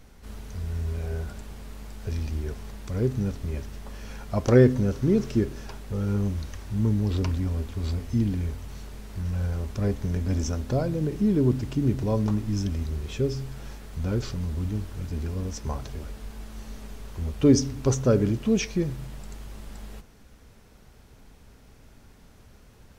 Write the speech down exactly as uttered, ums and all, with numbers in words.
рельеф, проектные отметки. А проектные отметки э, мы можем делать уже или э, проектными горизонталями, или вот такими плавными излинами. Сейчас дальше мы будем это дело рассматривать. Вот, то есть поставили точки.